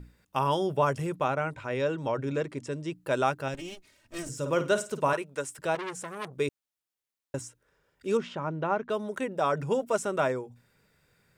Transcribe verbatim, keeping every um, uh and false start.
आउं वाढे पारां ठाहियल modular kitchen जी कलाकारी ऐं ज़बर्दस्त बारीक़ दस्तकारीअ सां बेहदि खुसि थियसि। इहो शानदार कमु मूंखे ॾाढो पसंदि आयो।